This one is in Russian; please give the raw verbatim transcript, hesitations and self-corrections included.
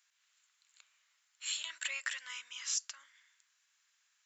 фильм проигранное место